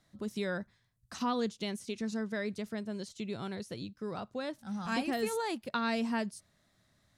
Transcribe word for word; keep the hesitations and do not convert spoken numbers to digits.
with your college dance teachers are very different than the studio owners that you grew up with. Uh-huh. I feel like I had